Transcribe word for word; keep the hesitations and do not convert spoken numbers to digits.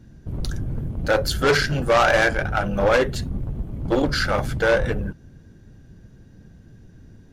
Dazwischen war er erneut Botschafter in